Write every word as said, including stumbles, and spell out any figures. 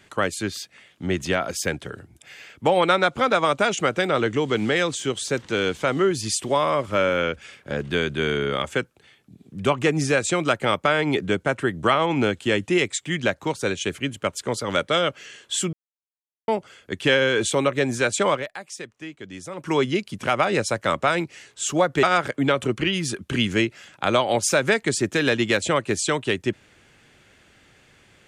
Crisis Media Center. Bon, on en apprend davantage ce matin dans le Globe and Mail sur cette euh, fameuse histoire euh, de, de, en fait, d'organisation de la campagne de Patrick Brown euh, qui a été exclu de la course à la chefferie du Parti conservateur sous que son organisation aurait accepté que des employés qui travaillent à sa campagne soient payés par une entreprise privée. Alors, on savait que c'était l'allégation en question qui a été